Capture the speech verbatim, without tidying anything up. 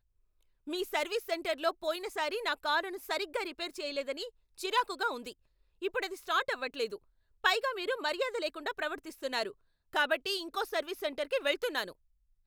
మీ service సెంటర్లో పోయినసారి నా కారును సరిగ్గా రిపేర్ చేయలేదని చిరాకుగా ఉంది. ఇప్పుడది స్టార్ట్ అవ్వట్లేదు, పైగా మీరు మర్యాద లేకుండా ప్రవర్తిస్తున్నారు కాబట్టి ఇంకో సర్వీస్ సెంటర్కి వెళ్తున్నాను.